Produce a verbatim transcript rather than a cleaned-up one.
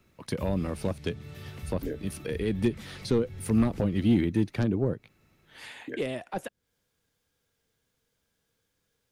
it on or fluffed it. Fluffed yeah. it. If it did, so from that point of view, it did kind of work. Yeah, yeah I th-